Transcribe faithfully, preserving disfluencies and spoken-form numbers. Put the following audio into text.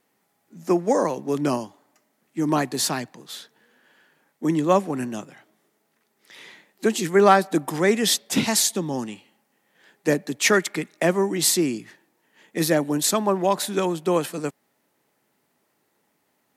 the world will know you're my disciples when you love one another. Don't you realize the greatest testimony that the church could ever receive is that when someone walks through those doors for the